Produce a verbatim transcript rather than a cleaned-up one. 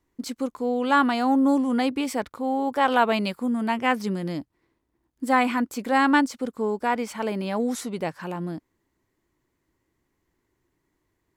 मानसिफोरखौ लामायाव न' लुनाय बेसादखौ गारलाबायनायखौ नुना गाज्रि मोनो, जाय हान्थिग्रा मानसिफोरखौ गारि सालायनायाव उसुबिदा खालामो।